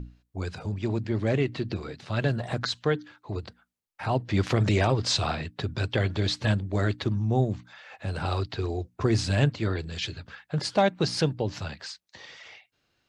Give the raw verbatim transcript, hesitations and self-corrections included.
with whom you would be ready to do it. Find an expert who would help you from the outside to better understand where to move and how to present your initiative. And start with simple things.